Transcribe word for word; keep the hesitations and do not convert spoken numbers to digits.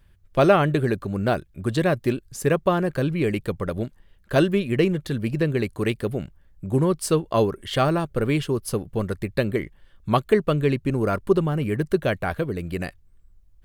பல ஆண்டுகளுக்கு முன்னால், குஜராத்தில் சிறப்பான கல்வி அளிக்கப்படவும், கல்வி இடைநிற்றல் விகிதங்களைக் குறைக்கவும் குணோத்சவ் ஔர் ஷாலா பிரவேஷோத்சவ் போன்ற திட்டங்கள் மக்கள் பங்களிப்பின் ஒரு அற்புதமான எடுத்துக்காட்டாக விளங்கின.